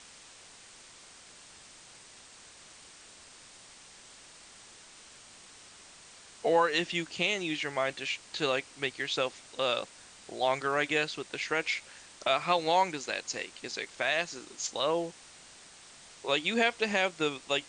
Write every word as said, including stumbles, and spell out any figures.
Or if you can use your mind to sh to like make yourself uh longer, I guess, with the stretch, uh, how long does that take? Is it fast? Is it slow? Like you have to have the like